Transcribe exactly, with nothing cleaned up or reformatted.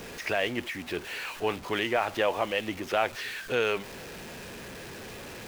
klar eingetütet. Und ein Kollege hat ja auch am Ende gesagt, äh,